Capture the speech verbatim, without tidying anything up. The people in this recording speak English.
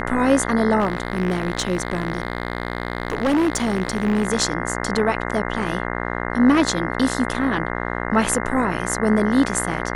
surprised and alarmed when Mary chose Brandon. But when I turned to the musicians to direct their play, imagine, if you can, my surprise when the leader said,